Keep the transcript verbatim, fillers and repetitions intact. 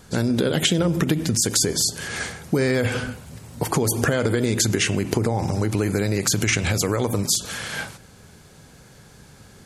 and actually an unpredicted success. We're, of course, proud of any exhibition we put on, and we believe that any exhibition has a relevance.